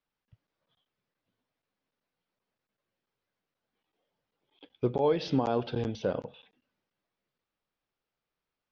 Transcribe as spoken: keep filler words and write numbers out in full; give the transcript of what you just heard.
The boy smiled to himself.